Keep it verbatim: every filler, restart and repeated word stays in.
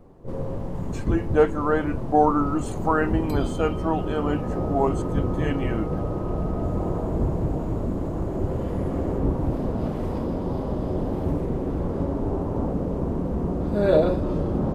Richly decorated borders framing the central image was continued. Yeah.